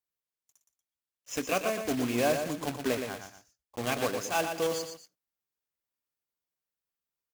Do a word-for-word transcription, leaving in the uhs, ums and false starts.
Se trata de comunidades muy complejas, con árboles altos,